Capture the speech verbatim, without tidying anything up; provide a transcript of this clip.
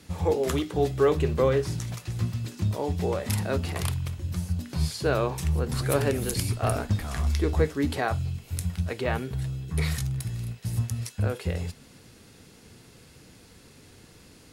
Oh, we pulled broken, boys. Oh boy, okay. So, let's go ahead and just uh, do a quick recap again. Okay.